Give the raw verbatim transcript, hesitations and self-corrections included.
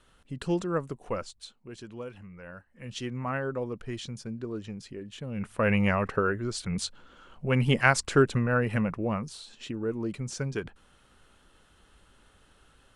He told her of the quest which had led him there, and she admired all the patience and diligence he had shown in finding out her existence. When he asked her to marry him at once, she readily consented.